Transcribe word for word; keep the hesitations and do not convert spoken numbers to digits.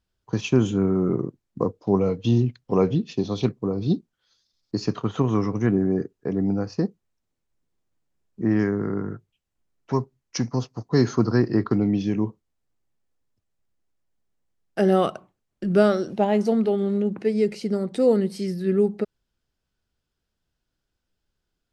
précieuse euh, bah, pour la vie, pour la vie, c'est essentiel pour la vie. Et cette ressource aujourd'hui, elle est, elle est menacée. Et euh, toi, tu penses pourquoi il faudrait économiser l'eau? Alors, ben, par exemple, dans nos pays occidentaux, on utilise de l'eau